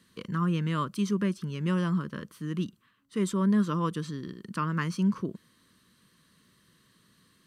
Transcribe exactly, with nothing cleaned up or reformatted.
然后也没有技术背景，也没有任何的资历，所以说那时候就是找得蛮辛苦。